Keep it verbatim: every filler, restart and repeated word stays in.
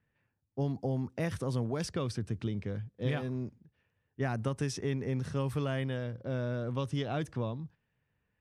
om, om echt als een West Coaster te klinken. En ja, ja dat is in, in grove lijnen uh, wat hier uitkwam.